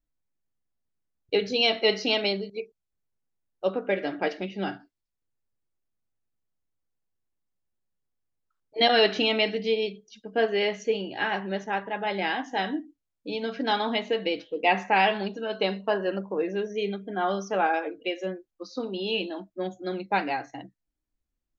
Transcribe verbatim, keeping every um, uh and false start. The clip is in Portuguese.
Eu tinha, eu tinha medo de. Opa, perdão, pode continuar. Não, eu tinha medo de, tipo, fazer assim, ah, começar a trabalhar, sabe? E no final não receber, tipo, gastar muito meu tempo fazendo coisas e no final, sei lá, a empresa tipo, sumir e não, não, não me pagar, sabe?